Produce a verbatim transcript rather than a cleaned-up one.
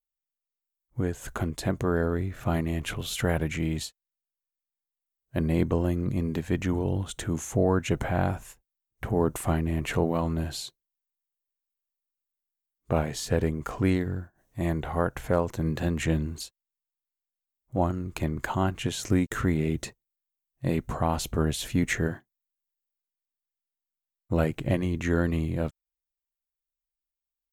with contemporary financial strategies, enabling individuals to forge a path toward financial wellness. By setting clear and heartfelt intentions, one can consciously create a prosperous future. Like any journey of